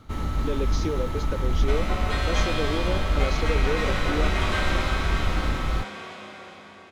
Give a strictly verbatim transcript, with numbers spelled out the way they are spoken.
L'elecció d'aquesta regió va ser deguda a la seva geografia.